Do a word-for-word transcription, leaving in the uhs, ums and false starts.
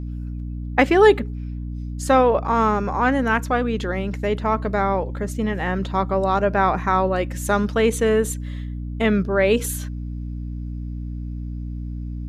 I feel like so um on And That's Why We Drink, they talk about, Christine and Em talk a lot about how like some places embrace